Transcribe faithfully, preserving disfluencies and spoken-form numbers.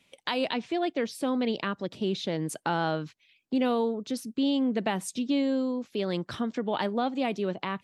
I, I feel like there's so many applications of, you know, just being the best you, feeling comfortable. I love the idea with act